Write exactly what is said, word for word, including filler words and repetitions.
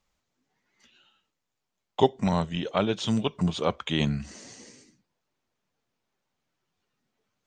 Guck mal, wie alle zum Rhythmus abgehen.